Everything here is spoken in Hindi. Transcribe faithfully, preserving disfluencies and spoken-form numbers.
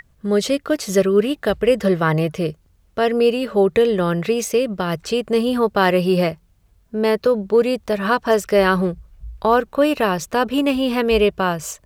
मुझे कुछ ज़रूरी कपड़े धुलवाने थे पर मेरी होटल लॉन्ड्री से बातचीत नहीं हो पा रही है। मैं तो बुरी तरह फँस गया हूँ और कोई रास्ता भी नहीं है मेरे पास।